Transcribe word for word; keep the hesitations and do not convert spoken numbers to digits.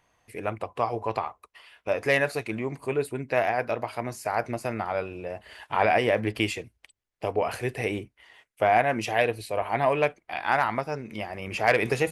إن لم تقطعه قطعك. فتلاقي نفسك اليوم خلص وانت قاعد اربع خمس ساعات مثلا على ال... على اي ابلكيشن. طب واخرتها ايه؟ فانا مش عارف الصراحه. انا هقول لك انا عامه يعني مش عارف انت شايف